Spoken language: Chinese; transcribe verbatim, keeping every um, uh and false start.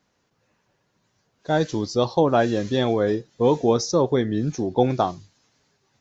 该组织后来演变为俄国社会民主工党。